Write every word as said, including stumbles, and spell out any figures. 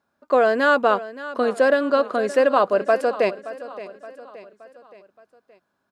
कळना आबा, खंयचो रंग खंयसर वापरपाचो तें.